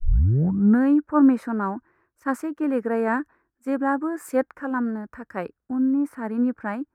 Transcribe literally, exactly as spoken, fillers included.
नै फर्मेशनाव सासे गेलेग्राया जेब्लाबो सेट खालामनो थाखाय उननि सारिनिफ्राय